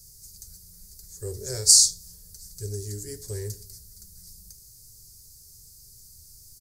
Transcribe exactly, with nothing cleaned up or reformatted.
from S in the U V plane